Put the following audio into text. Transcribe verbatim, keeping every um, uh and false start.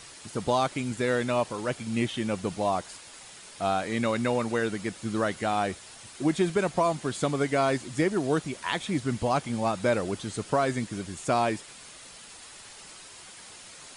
Just the blocking's there enough, or recognition of the blocks, uh, you know, and knowing where to get to the right guy, which has been a problem for some of the guys. Xavier Worthy actually has been blocking a lot better, which is surprising because of his size.